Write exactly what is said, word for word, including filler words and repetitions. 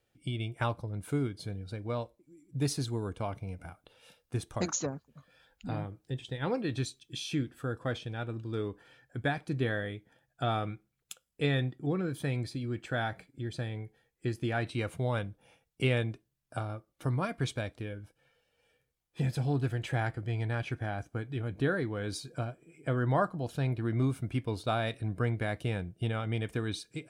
eating alkaline foods. And you'll say, well, this is where we're talking about, this part. Exactly. Yeah. Um, interesting. I wanted to just shoot for a question out of the blue, back to dairy. Um, and one of the things that you would track, you're saying, is the I G F one. And uh, from my perspective, yeah, it's a whole different track of being a naturopath, but you know, dairy was uh, a remarkable thing to remove from people's diet and bring back in. You know, I mean, if there was,